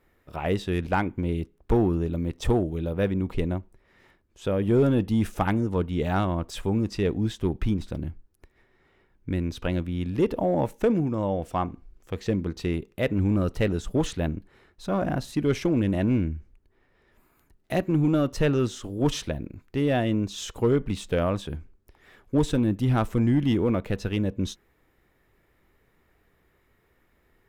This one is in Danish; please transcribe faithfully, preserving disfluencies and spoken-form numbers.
rejse langt med båd eller med tog, eller hvad vi nu kender. Så jøderne de er fanget, hvor de er, og tvunget til at udstå pinslerne. Men springer vi lidt over fem hundrede år frem, for eksempel til attenhundredetallets Rusland, så er situationen en anden. attenhundredetallets Rusland, det er en skrøbelig størrelse. Russerne de har for nylig under Katarina den